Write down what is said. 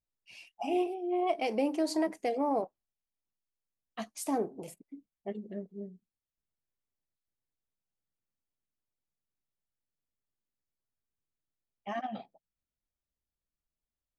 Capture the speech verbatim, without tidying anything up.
えー、え、勉強しなくても、あ、したんですね。うんうんうん。あ